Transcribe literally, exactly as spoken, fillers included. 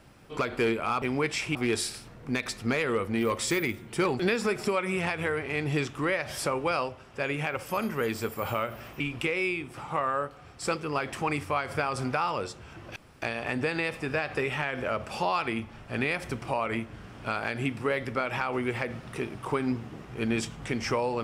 like the op in which he was next mayor of New York City, too. Nislik thought he had her in his grasp so well that he had a fundraiser for her. He gave her something like twenty-five thousand dollars. And then after that, they had a party, an after party, uh, and he bragged about how he had Quinn in his control.